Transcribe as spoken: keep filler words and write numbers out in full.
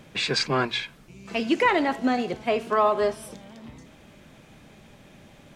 It's just lunch. Hey, you got enough money to pay for all this?